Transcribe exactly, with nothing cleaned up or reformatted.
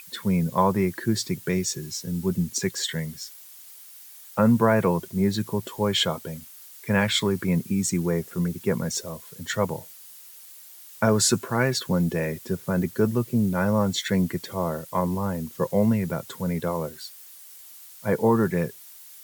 between all the acoustic basses and wooden six-strings. Unbridled musical toy shopping can actually be an easy way for me to get myself in trouble. I was surprised one day to find a good-looking nylon string guitar online for only about twenty dollars. I ordered it